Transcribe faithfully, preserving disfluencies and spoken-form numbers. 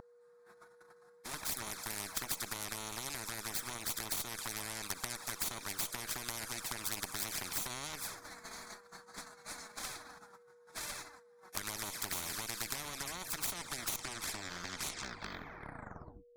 Looks like they're just about all in, although there's one still circling around the back. That's Something Special. Now he comes into position five. And then left away. Ready to go, and they're off, and Something Special.